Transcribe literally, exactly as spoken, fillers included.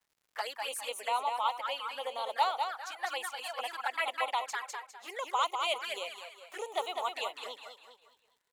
கைபேசியை விடாம பாத்துட்டே இருந்ததுனாலதான் சின்ன வயசுலயே உனக்கு கண்ணாடி போட்டாச்சு. இன்னும் பாத்துட்டே இருக்கீங்க, திருந்தவே மாட்டியா நீ?